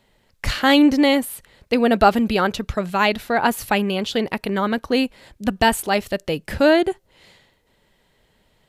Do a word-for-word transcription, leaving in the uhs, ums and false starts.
kindness. They went above and beyond to provide for us financially and economically the best life that they could.